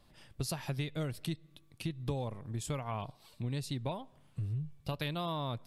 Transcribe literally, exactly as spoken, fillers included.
بصح هذه ايرث كي كي تدور بسرعه مناسبه تعطينا